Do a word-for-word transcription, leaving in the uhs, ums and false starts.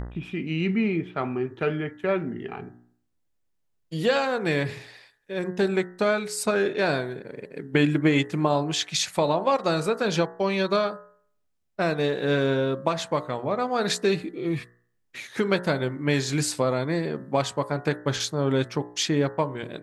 Kişi iyi bir insan mı, entelektüel mi yani? Yani entelektüel say yani e, belli bir eğitimi almış kişi falan var da hani zaten Japonya'da yani e, başbakan var ama hani işte e, hükümet hani meclis var hani başbakan tek başına öyle çok bir şey yapamıyor yani.